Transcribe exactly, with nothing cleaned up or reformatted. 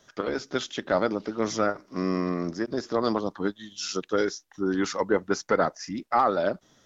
To jest też ciekawe, dlatego że mm, z jednej strony można powiedzieć, że to jest już objaw desperacji, ale